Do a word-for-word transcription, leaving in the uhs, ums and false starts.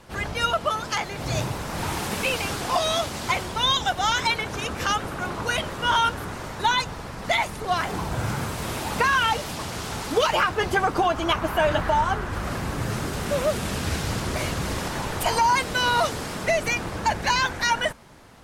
Renewable energy! Meaning more and more of our energy comes from wind farms like this one! Guys! What happened to recording at the solar farm? To learn more, visit about Amazon.